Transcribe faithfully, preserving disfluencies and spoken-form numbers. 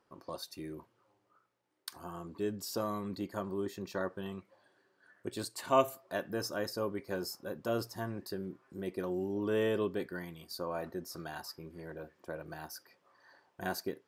one plus two. Um, did some deconvolution sharpening, which is tough at this I S O because that does tend to make it a little bit grainy. So I did some masking here to try to mask mask it